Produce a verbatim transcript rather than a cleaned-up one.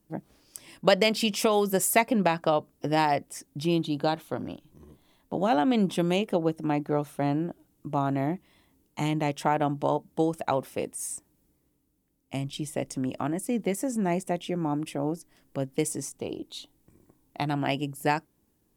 But then she chose the second backup that G and G got for me. Mm-hmm. But while I'm in Jamaica with my girlfriend, Bonner, and I tried on bo- both outfits. And she said to me, honestly, this is nice that your mom chose, but this is stage. And I'm like, exact.